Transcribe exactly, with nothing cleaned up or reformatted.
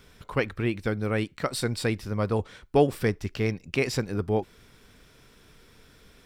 Quick break down the right, cuts inside to the middle, ball fed to Kent, gets into the box.